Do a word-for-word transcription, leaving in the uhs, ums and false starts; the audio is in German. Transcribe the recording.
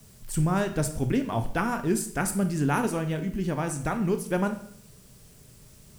Zumal das Problem auch da ist, dass man diese Ladesäulen ja üblicherweise dann nutzt, wenn man